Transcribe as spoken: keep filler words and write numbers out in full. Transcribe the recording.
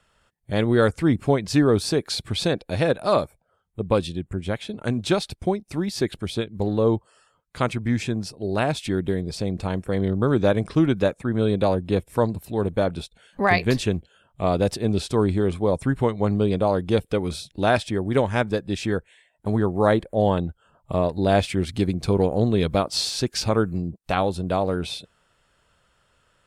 And we are three point zero six percent ahead of the budgeted projection and just zero point three six percent below contributions last year during the same time frame. And remember, that included that three million dollars gift from the Florida Baptist right. Convention. Uh, that's in the story here as well. three point one million dollars gift that was last year. We don't have that this year, and we are right on uh, last year's giving total, only about six hundred thousand dollars.